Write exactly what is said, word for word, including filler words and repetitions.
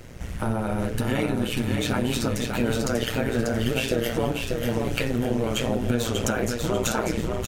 Uh, de reden dat jullie zijn is dat ik uh, een tijdje geleden naar Rusland kwam en ik ken de Monroe's al best wel een tijd.